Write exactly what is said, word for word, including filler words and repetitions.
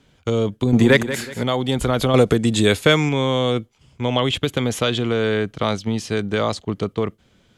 în direct, în, direct. în audiență națională pe Digi F M. Mă mai uit și peste mesajele transmise de ascultători